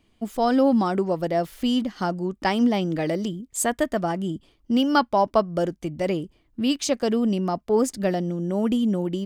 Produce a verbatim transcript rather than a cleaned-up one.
follow ಮಾಡುವವರ feed ಹಾಗೂ ಟೈಮ್‌ಲೈನ್‌ಗಳಲ್ಲಿ ಸತತವಾಗಿ ನಿಮ್ಮ ಪಾಪ್ಅಪ್ ಬರುತ್ತಿದ್ದರೆ, ವೀಕ್ಷಕರು ನಿಮ್ಮ ಪೋಸ್ಟ್‌ಗಳನ್ನು ನೋಡಿ ನೋಡಿ